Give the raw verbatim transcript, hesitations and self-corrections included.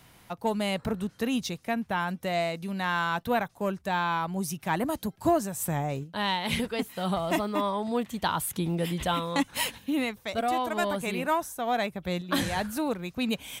come produttrice e cantante di una tua raccolta musicale, ma tu cosa sei? Eh, questo sono multitasking, diciamo. In effetti, ci ho trovato sì. che eri rossa, ora hai i capelli azzurri, quindi